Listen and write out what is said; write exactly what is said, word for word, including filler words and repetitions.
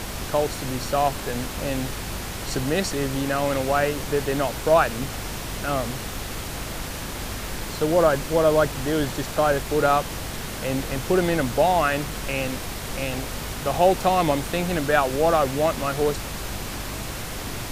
colts to be soft and, and submissive, you know, in a way that they're not frightened. Um, so what I what I like to do is just tie the foot up and, and put them in a bind, and and the whole time I'm thinking about what I want my horse